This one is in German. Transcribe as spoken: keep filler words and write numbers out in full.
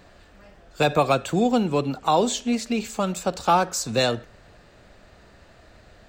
Reparaturen wurden ausschließlich von Vertragswerken